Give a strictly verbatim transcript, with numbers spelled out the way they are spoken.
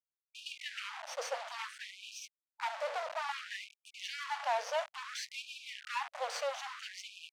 se sentia feliç. En tot el que va fer a la casa a buscar els seus objectius.